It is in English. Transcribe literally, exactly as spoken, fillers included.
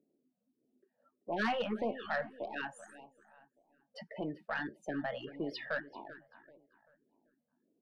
Why is it hard for us to confront somebody who's hurt you?